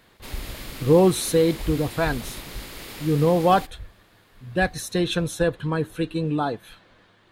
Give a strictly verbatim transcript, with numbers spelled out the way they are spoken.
Rose said to the fans, "You know what? That station saved my freaking life".